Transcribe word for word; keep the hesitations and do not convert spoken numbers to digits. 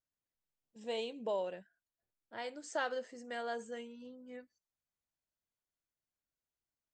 veio embora. Aí no sábado eu fiz minha lasanhinha.